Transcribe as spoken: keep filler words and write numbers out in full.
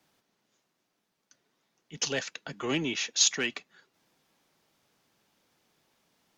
It left a greenish streak.